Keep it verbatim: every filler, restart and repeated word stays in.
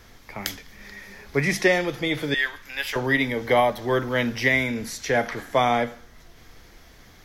kind. Would you stand with me for the initial reading of God's Word? We're in James chapter five.